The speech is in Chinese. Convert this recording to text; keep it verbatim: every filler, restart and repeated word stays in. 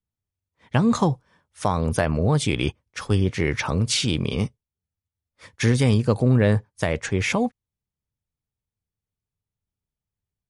然后放在模具里吹制成器皿。只见一个工人在吹烧饼。